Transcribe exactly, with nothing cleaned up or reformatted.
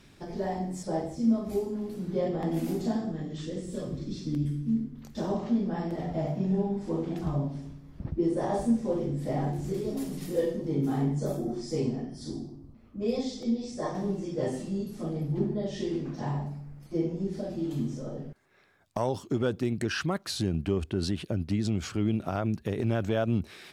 In einer kleinen Zwei-Zimmer-Wohnung, in der meine Mutter, meine Schwester und ich lebten, tauchten in meiner Erinnerung vor mir auf. Wir saßen vor dem Fernseher und hörten den Mainzer Hofsängern zu. Mehrstimmig sangen sie das Lied von dem wunderschönen Tag, der nie vergehen soll. Auch über den Geschmackssinn dürfte sich an diesen frühen Abend erinnert werden.